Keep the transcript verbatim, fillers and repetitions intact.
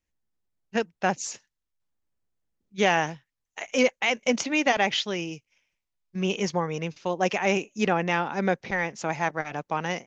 That's yeah. It, and, and to me, that actually me is more meaningful. Like I, you know, and now I'm a parent, so I have read up on it.